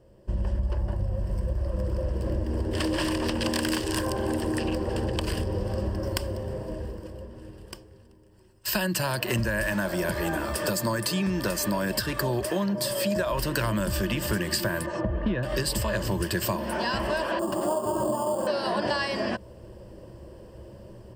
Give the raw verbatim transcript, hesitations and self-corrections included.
Fantag in der N R W Arena. Das neue Team, das neue Trikot und viele Autogramme für die Phoenix-Fans. Hier ist Feuervogel T V. Ja, online.